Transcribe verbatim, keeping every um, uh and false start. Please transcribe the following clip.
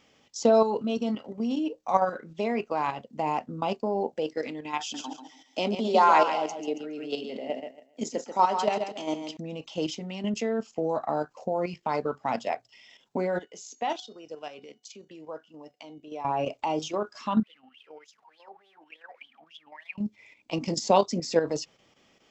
So, Megan, we are very glad that Michael Baker International, M B I as we abbreviated it, is the project and communication manager for our Corey Fiber project. We're especially delighted to be working with M B I as your company and consulting service